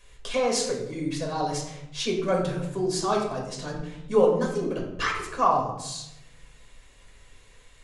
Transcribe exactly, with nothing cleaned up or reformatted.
Cares for you, said Alice. She had grown to her full size by this time. You're nothing but a pack of cards.